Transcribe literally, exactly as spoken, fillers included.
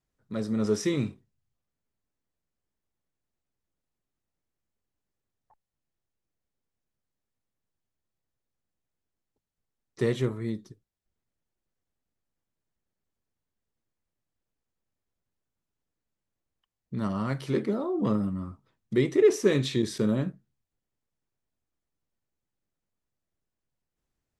Mais ou menos assim? Dead of It. Ah, que legal, mano. Bem interessante isso, né?